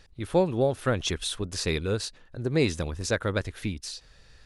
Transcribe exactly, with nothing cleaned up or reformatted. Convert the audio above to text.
He formed warm friendships with the sailors and amazed them with his acrobatic feats.